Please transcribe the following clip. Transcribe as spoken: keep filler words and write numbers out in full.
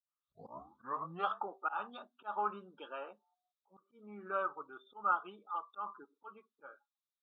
Leur meilleure compagne, Caroline Gray, continue l'œuvre de son mari en tant que producteur.